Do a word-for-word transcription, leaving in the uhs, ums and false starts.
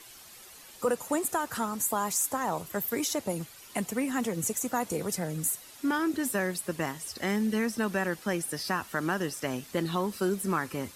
Go to quince.com slash style for free shipping and three sixty-five day returns. Mom deserves the best, and there's no better place to shop for Mother's Day than Whole Foods Market.